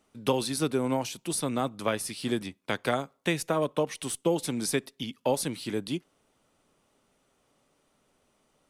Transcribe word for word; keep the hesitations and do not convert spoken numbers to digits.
дози за денонощието са над двайсет хиляди. Така, те стават общо сто осемдесет и осем хиляди,